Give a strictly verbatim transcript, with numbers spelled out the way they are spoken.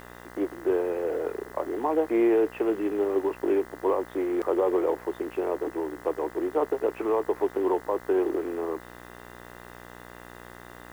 tip de animale și cele din gospodărie populației, cadavrele au fost incinerate într-o unitate autorizată, iar celelalte au fost îngropate în